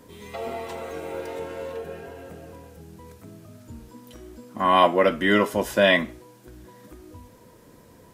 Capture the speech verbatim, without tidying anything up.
Ah, what a beautiful thing.